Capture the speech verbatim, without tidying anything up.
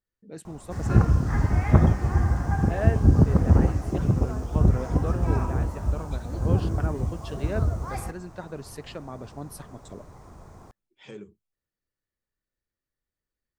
يبقى اسمه مصطفى سالم. قال اللي عايز يحضر المحاضره يحضرها واللي عايز يحضرها ما يحضرهاش. انا ما باخدش غياب، بس لازم تحضر السكشن مع باشمهندس احمد صلاح. حلو.